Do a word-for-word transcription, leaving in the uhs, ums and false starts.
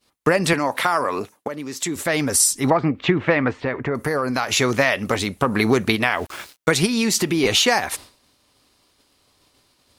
Brendan O'Carroll, when he was too famous, he wasn't too famous to, to appear in that show then, but he probably would be now. But he used to be a chef.